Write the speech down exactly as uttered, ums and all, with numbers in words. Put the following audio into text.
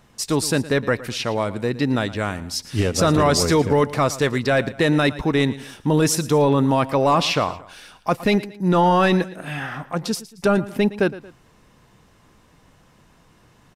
still sent their breakfast show over there, didn't they, James? Yeah, Sunrise still broadcast every day, but then they put in Melissa Doyle and Michael Usher. I think Nine, I just don't think that